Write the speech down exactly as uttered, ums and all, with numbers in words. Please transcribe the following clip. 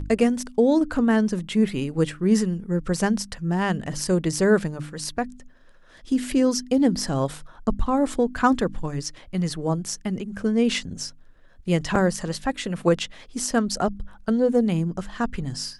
Against all the commands of duty which reason represents to man as so deserving of respect, he feels in himself a powerful counterpoise in his wants and inclinations, the entire satisfaction of which he sums up under the name of happiness.